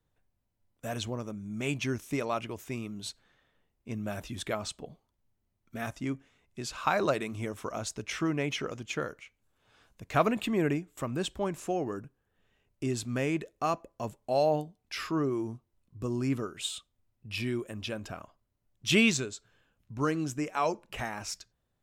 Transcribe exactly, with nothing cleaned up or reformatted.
That is one of the major theological themes in Matthew's gospel. Matthew is highlighting here for us the true nature of the church. The covenant community, from this point forward, is made up of all true believers, Jew and Gentile. Jesus brings the outcast